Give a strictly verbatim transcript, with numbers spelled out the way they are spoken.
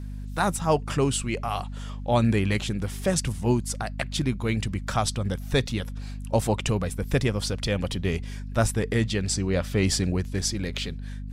That's how close we are on the election. The first votes are actually going to be cast on the thirtieth of October. It's the thirtieth of September today. That's the urgency we are facing with this election.